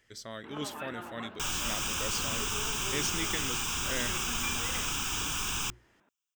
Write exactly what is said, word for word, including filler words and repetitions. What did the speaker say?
The song, it was fun and funny, but it's not the best song. And Sneakin' was, eh.